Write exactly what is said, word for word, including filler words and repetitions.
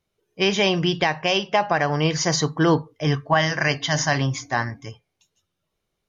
Ella invita a Keita para unirse a su club, el cual rechaza al instante.